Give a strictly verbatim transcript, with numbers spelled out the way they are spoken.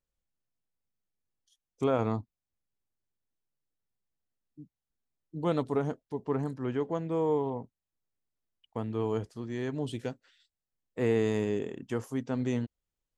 Claro. Bueno, por ej- por por ejemplo, yo cuando, cuando estudié música, eh, yo fui también